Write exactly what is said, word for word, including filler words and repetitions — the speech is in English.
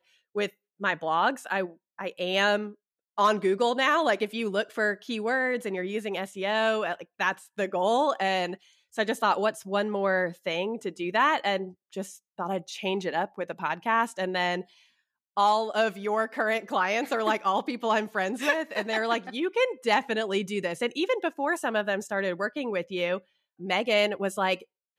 with my blogs, I I am on Google now. Like if you look for keywords and you're using S E O, like that's the goal. And so I just thought, what's one more thing to do that? And just thought I'd change it up with a podcast. And then all of your current clients are like all people I'm friends with. And they're like, you can definitely do this. And even before some of them started working with you, Megan was like,